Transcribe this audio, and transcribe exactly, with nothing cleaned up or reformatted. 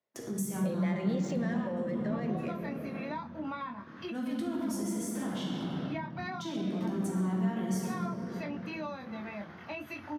È larguísima, como Beethoven. La sensibilità umana. Lo que tú no possessi è strascico. C'è l'importanza di avere il sentido del deber.